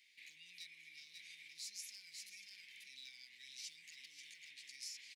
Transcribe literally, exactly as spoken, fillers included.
común denominador, pues esta fe en la religión católica, pues que es